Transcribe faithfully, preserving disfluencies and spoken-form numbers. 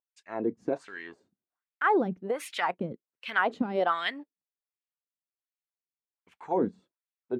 and accessories. I like this jacket. Can I try it on? Of course. The